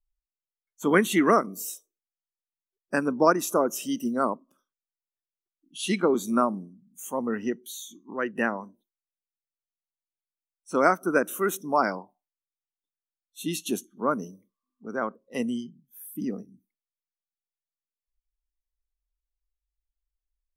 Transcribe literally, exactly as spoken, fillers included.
So when she runs and the body starts heating up, she goes numb from her hips right down. So after that first mile, she's just running without any feeling.